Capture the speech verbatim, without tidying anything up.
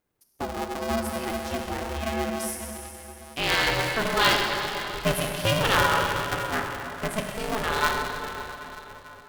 from like